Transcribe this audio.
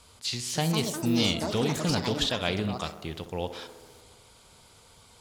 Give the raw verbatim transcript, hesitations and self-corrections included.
実際にですねどういうふうな読者がいるのかっていうところ